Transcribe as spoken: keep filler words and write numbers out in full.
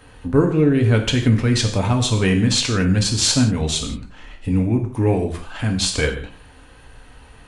Burglary had taken place at the house of a Mister and Missus Samuelson in Wood Grove, Hampstead.